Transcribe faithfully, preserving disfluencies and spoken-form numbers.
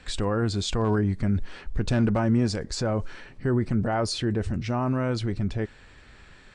store is a store where you can pretend to buy music. So here we can browse through different genres. We can take